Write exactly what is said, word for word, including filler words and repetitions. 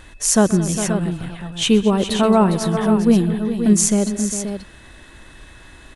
Suddenly, however, she wiped her eyes on her wing and said,